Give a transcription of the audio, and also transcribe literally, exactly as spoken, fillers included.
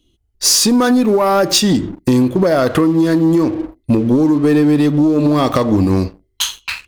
Simanyi lwaki enkuba yatonnya nnyo mu gw'olubereberye gw'omwaka guno.